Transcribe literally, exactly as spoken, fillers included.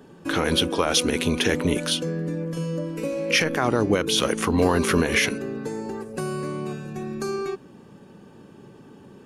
kinds of glass-making techniques. Check out our website for more information.